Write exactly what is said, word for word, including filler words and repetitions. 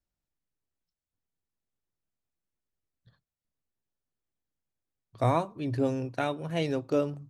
Có, bình thường tao cũng hay nấu cơm.